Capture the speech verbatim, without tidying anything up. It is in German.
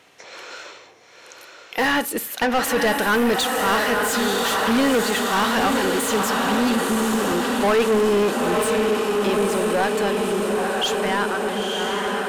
Ja, es ist einfach so der Drang, mit Sprache zu spielen und die Sprache auch ein bisschen zu biegen und beugen und eben so Wörter wie Sperr